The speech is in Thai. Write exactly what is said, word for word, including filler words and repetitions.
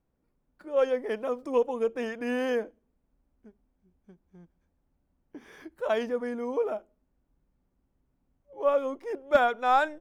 ก็ยังเห็นทำตัวปกติดีใครจะไม่รู้ล่ะว่าเขาคิดแบบนั้น